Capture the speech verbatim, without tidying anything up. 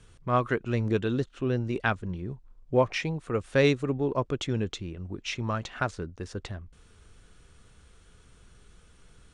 Margaret lingered a little in the avenue, watching for a favourable opportunity in which she might hazard this attempt.